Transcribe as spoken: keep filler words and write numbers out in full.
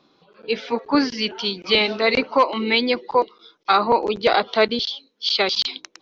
ifuku ziti genda ariko umenye ko aho ujya atari shyashya